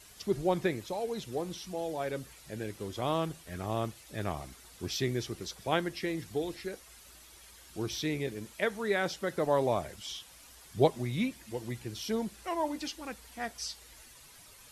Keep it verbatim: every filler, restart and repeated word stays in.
It's with one thing. It's always one small item, and then it goes on and on and on. We're seeing this with this climate change bullshit. We're seeing it in every aspect of our lives. What we eat, what we consume. No, no, we just want to tax